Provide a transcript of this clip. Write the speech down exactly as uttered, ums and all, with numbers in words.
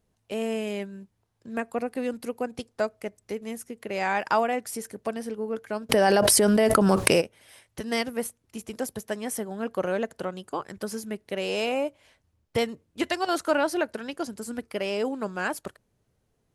Em, Me acuerdo que vi un truco en TikTok que tienes que crear. Ahora, si es que pones el Google Chrome, te da la opción de como que tener ves- distintas pestañas según el correo electrónico. Entonces me creé, ten- yo tengo dos correos electrónicos, entonces me creé uno más porque